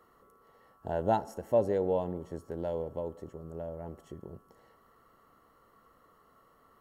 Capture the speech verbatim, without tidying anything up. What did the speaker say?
Uh, that's the fuzzier one, which is the lower voltage one, the lower amplitude one.